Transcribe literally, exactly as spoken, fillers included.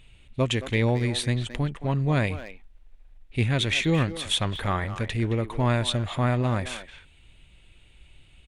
Logically, all these things point one way. He has assurance of some kind that he will acquire some higher life.